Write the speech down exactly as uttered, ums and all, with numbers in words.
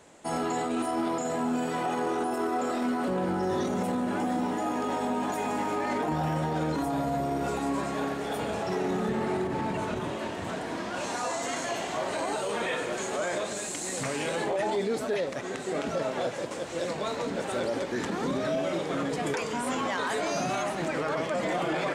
Ilustre. Felicidades.